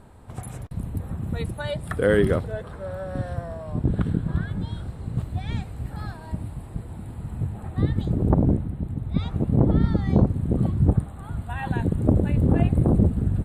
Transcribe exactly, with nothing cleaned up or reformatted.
Place, place. There you go. Good girl. Mommy, that's cause. Mommy, that's cause. Lila, place, place.